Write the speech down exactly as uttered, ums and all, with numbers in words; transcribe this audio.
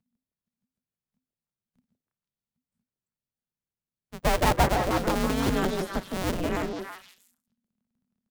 La bambolina ci sta finendo.